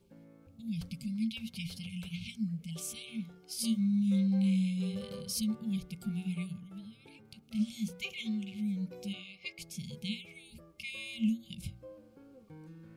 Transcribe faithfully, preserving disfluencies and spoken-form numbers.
återkommande utgifter eller händelser som, man, som återkommer varje år. Vi har hängt upp det lite grann runt högtider och lov.